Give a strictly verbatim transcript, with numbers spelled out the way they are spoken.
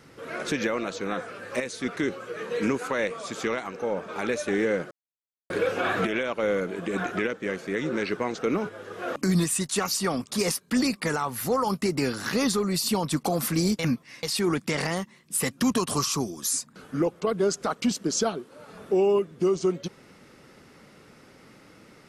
ce dialogue national, est-ce que nos frères se seraient encore à l'extérieur de leur, euh, de, de leur périphérie? Mais je pense que non. Une situation qui explique la volonté de résolution du conflit, et sur le terrain, c'est tout autre chose. L'octroi d'un statut spécial aux deux zones